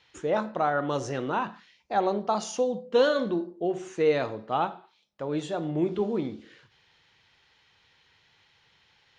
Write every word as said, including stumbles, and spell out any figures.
ferro para armazenar, ela não está soltando o ferro, tá? Então isso é muito ruim.